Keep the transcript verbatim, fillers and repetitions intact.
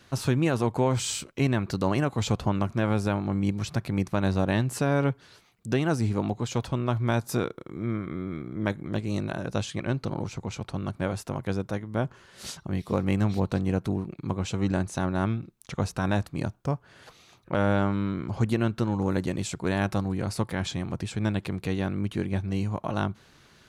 Az, hogy mi az okos, én nem tudom. Én okos otthonnak nevezem, hogy mi, most nekem itt van ez a rendszer, de én azért hívom okos otthonnak, mert meg, meg én ilyen öntanulós okos otthonnak neveztem a kezetekbe, amikor még nem volt annyira túl magas a villanyszámlám, csak aztán lett miatta, hogy ilyen öntanuló legyen, és akkor eltanulja a szokásaimat is, hogy ne nekem kelljen műtyörgetni néha a lámp.